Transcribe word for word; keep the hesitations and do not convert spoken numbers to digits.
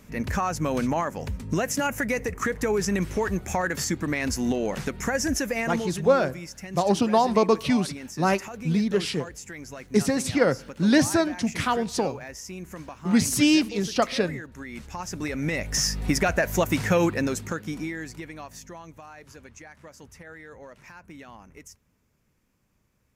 and Cosmo in Marvel. Let's not forget that Krypto is an important part of Superman's lore. The presence of animals like his in word, movies tends but also non-verbal cues like leadership. Like it says here, else, listen to counsel, behind, receive instruction. Breed, possibly a mix. He's got that fluffy coat and those perky ears giving off strong vibes of a Jack Russell Terrier or a Papillon. It's